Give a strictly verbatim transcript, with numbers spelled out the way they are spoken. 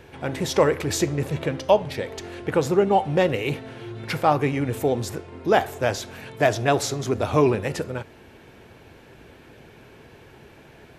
and historically significant object, because there are not many Trafalgar uniforms that left. There's, there's Nelson's with the hole in it at the